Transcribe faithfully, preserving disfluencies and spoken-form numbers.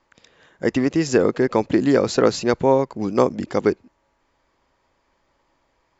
activities that occur completely outside of Singapore would not be covered